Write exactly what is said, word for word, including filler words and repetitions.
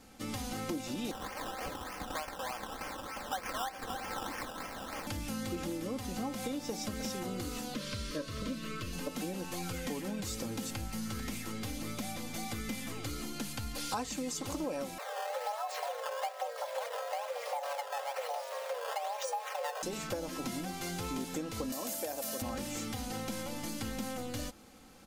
Fugir? Os minutos não têm sessenta segundos. É tudo apenas por um instante. Acho isso cruel. Você espera por mim e o tempo não espera por nós.